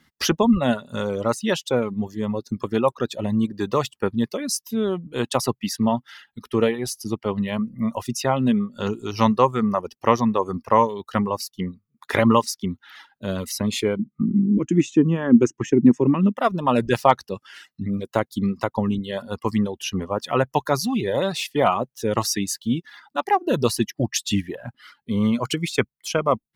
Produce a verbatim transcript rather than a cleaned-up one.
Przypomnę raz jeszcze, mówiłem o tym powielokroć, ale nigdy dość pewnie, to jest czasopismo, które jest zupełnie oficjalnym, rządowym, nawet prorządowym, prokremlowskim, kremlowskim w sensie oczywiście nie bezpośrednio formalno-prawnym, ale de facto takim, taką linię powinno utrzymywać, ale pokazuje świat rosyjski naprawdę dosyć uczciwie. I oczywiście trzeba